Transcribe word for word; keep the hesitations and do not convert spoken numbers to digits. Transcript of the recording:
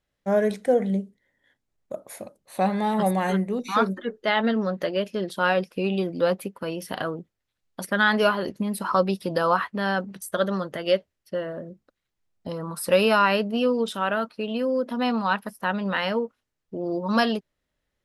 نهار الكيرلي. ف- ف- فاهمة هو بس ما عندوش ال- مصر بتعمل منتجات للشعر الكيرلي دلوقتي كويسة قوي. اصلا انا عندي واحد اتنين صحابي كده، واحدة بتستخدم منتجات آه، آه، مصرية عادي وشعرها كيرلي وتمام وعارفة تتعامل معاه، وهما